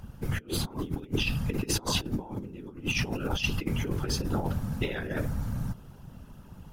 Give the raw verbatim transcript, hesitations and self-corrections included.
Le sandwich est essentiellement une évolution de l'architecture précédente et un lab.